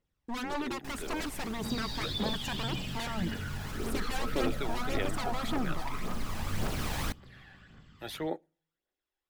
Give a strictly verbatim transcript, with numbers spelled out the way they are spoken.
ഞങ്ങളുടെ customer service നോക്കാൻ വിളിച്ചതിന് നന്ദി. സഹായത്തിൽ വളരെ സന്തോഷമുണ്ട്. Så.